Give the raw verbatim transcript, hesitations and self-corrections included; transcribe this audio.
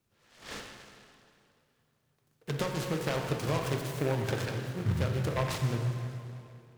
En dat is wat jouw gedrag heeft vormgegeven, jouw interactie met